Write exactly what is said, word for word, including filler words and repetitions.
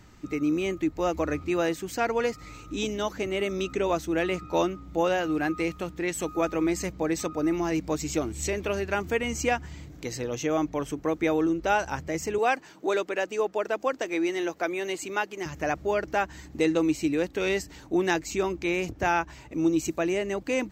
mantenimiento y poda correctiva de sus árboles y no generen microbasurales con poda durante estos tres o cuatro meses. Por eso ponemos a disposición centros de transferencia que se lo llevan por su propia voluntad hasta ese lugar, o el operativo puerta a puerta, que vienen los camiones y máquinas hasta la puerta del domicilio. Esto es una acción que esta Municipalidad de Neuquén